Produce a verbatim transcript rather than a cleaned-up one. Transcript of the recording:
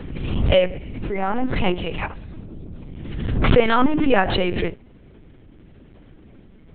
at Brianna's Pancake House. Staying on in Piace